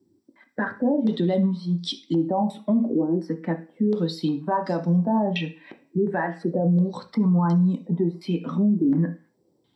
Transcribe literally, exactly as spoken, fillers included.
Partage de la musique, les danses hongroises capturent ces vagabondages. Les valses d'amour témoignent de ces rengaines.